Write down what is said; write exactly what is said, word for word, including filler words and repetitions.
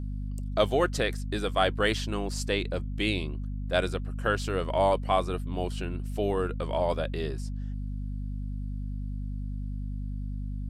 A vortex is a vibrational state of being that is a precursor of all positive motion forward of all that is.